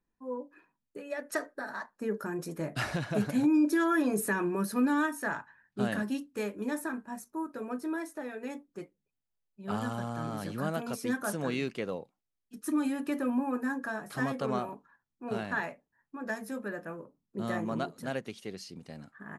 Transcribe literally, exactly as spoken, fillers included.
こうで、やっちゃったっていう感じで。で、添乗員さんもその朝にはい。限って、皆さんパスポート持ちましたよねって言わなかったんでああ、すよ。言わなかった。確認しないつも言うたんです。けど、いつも言うけども、なんかたまたま、最後の、もう、はい。はい。もう大丈夫だろう、みたああ、まあ、いに思な、っちゃって。慣れてきてるし、みたいな。はい。